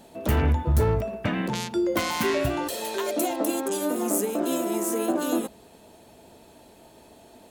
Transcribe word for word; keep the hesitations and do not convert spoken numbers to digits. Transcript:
I take it easy, easy, easy.